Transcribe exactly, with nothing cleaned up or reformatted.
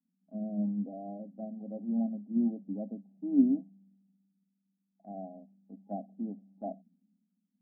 And uh, then whatever you want to do with the other two, uh, for step two of step